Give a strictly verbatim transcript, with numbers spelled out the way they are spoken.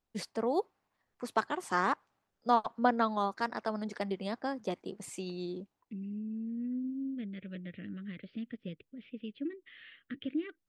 Justru Puspakarsa no, menongolkan atau menunjukkan dirinya ke Jati Besi. Hmm, bener-bener emang harusnya ke Jati Besi sih. Cuman akhirnya